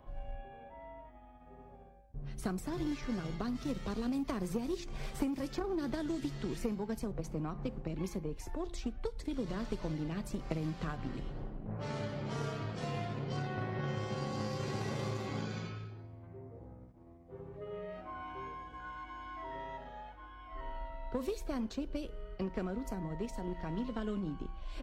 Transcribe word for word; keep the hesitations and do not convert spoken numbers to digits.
Samsari, mișunau, bancheri, parlamentari, ziariști se întreceau în a da lovituri, se îmbogățeau peste noapte cu permise de export și tot felul de alte combinații rentabile. Povestea începe în cămăruța modestă a lui Camille Valonidi,